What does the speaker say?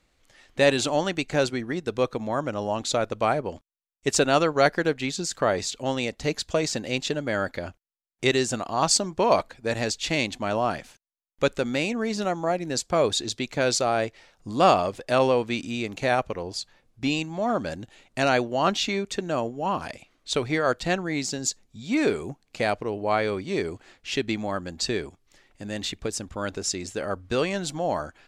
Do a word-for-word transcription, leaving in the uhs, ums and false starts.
That is only because we read the Book of Mormon alongside the Bible. It's another record of Jesus Christ, only it takes place in ancient America. It is an awesome book that has changed my life. But the main reason I'm writing this post is because I love, L O V E in capitals, being Mormon, and I want you to know why. So here are ten reasons you, capital Y O U, should be Mormon too. And then she puts in parentheses, there are billions more,